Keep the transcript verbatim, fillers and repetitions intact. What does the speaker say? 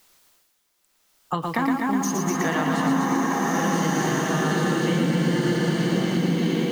El camp on s'ubicarà